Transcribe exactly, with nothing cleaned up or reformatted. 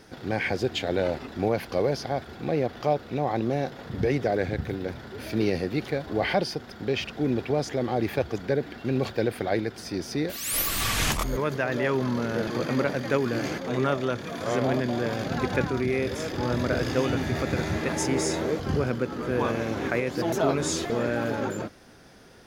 ما حازتش على موافقة واسعة، مية بقات نوعا ما بعيدة على هاك الثنية هذيك، وحرصت باش تكون متواصلة مع رفاق الدرب من مختلف العائلات السياسية. نودع اليوم امرأة الدولة مناضلة في زمن الدكتاتوريات، وامرأة الدولة في فترة التأسيس، وهبت حياتها في تونس و